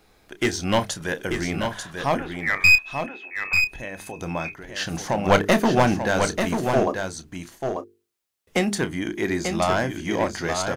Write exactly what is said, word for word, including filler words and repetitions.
is not the arena. Not the How arena. Does, How does one prepare for the migration from whatever one does, whatever before, one does before? Interview, it is Interview, live, you are dressed live. up